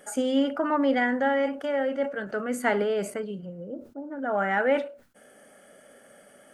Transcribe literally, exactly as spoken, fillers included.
Sí, como mirando a ver qué hoy de pronto me sale esta. Yo dije, "Ve, bueno, la voy a ver".